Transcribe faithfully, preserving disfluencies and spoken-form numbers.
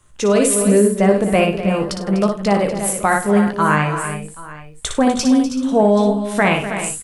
Joyce smoothed out the banknote and looked at it with sparkling eyes. Twenty whole francs.